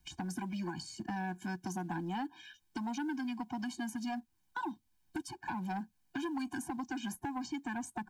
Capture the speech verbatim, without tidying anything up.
czy tam zrobiłaś w to zadanie, to możemy do niego podejść na zasadzie, o, to ciekawe, że mój ten sabotażysta właśnie teraz tak